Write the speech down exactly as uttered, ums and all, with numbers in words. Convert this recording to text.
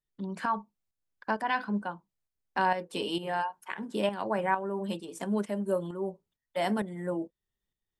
Ừ, không, ờ, cái đó không cần. Ờ, chị ờ, sẵn chị đang ở quầy rau luôn thì chị sẽ mua thêm gừng luôn để mình luộc.